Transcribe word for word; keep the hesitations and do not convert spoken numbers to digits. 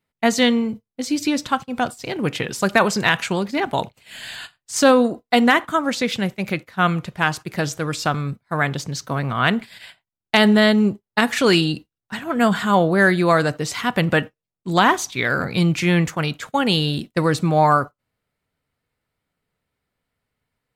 as in as easy as talking about sandwiches. Like that was an actual example. So, and that conversation I think had come to pass because there was some horrendousness going on. And then actually, I don't know how aware you are that this happened, but last year in June twenty twenty, there was more